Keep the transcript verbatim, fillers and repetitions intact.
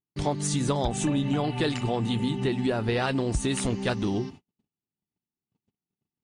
trente-six ans en soulignant qu'elle grandit vite et lui avait annoncé son cadeau.